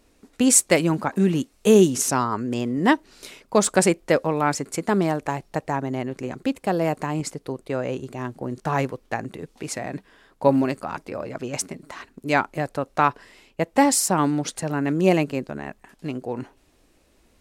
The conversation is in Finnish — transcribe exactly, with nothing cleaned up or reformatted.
piste, jonka yli ei saa mennä, koska sitten ollaan sit sitä mieltä, että tämä menee nyt liian pitkälle ja tämä instituutio ei ikään kuin taivu tämän tyyppiseen kommunikaatioon ja viestintään. Ja, ja, tota, ja tässä on musta sellainen mielenkiintoinen niin kuin